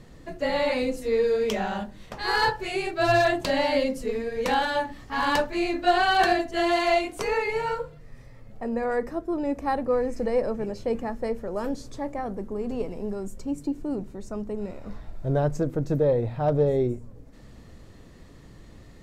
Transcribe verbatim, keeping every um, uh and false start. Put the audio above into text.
Birthday to ya, happy birthday to ya, happy birthday to you. And there are a couple of new categories today over in the Shea Cafe for lunch. Check out the Glady and Ingo's Tasty Food for something new. And that's it for today. Have a